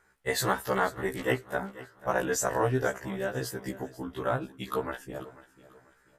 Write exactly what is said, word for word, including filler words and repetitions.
Es una zona predilecta para el desarrollo de actividades de tipo cultural y comercial.